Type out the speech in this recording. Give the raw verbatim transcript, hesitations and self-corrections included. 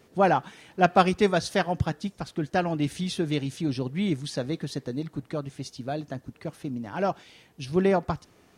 Voilà, la parité va se faire en pratique parce que le talent des filles se vérifie aujourd'hui et vous savez que cette année, le coup de cœur du festival est un coup de cœur féminin. Alors, je voulais en partie...